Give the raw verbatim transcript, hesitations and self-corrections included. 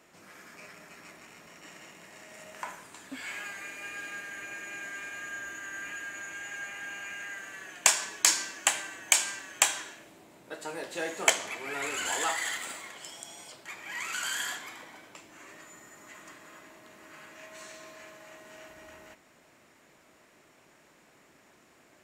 장에 지하 있잖아. 원래는 몰라.